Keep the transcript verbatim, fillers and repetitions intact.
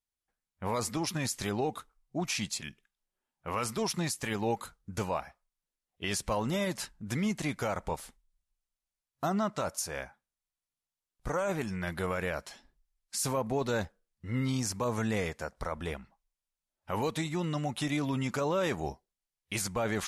Воздушный стрелок «Учитель». Воздушный стрелок два. Исполняет Дмитрий Карпов. Аннотация. Правильно говорят, свобода не избавляет от проблем. Вот и юному Кириллу Николаеву, избавившись